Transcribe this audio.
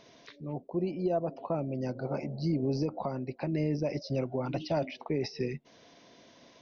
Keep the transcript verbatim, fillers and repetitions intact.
Ni ukuri iyaba twamenyaga byibuze kwandika neza ikinyarwanda cyacu twese.